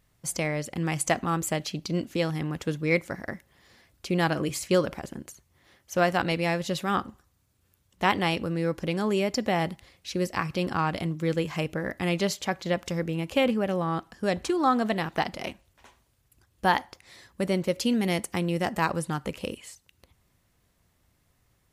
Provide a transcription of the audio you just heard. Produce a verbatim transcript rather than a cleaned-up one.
stairs, and my stepmom said she didn't feel him, which was weird for her, to not at least feel the presence. So I thought maybe I was just wrong. That night, when we were putting Aaliyah to bed, she was acting odd and really hyper, and I just chucked it up to her being a kid who had a long, who had too long of a nap that day. But within fifteen minutes, I knew that that was not the case.